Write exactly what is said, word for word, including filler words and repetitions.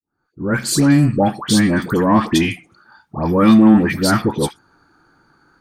Wrestling, boxing, and karate are well known examples of